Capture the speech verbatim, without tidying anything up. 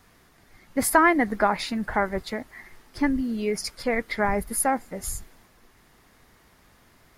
The sign of the Gaussian curvature can be used to characterize the surface.